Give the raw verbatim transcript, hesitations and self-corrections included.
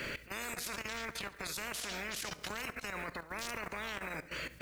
hands to the earth your possession, you shall break them with a rod of iron, and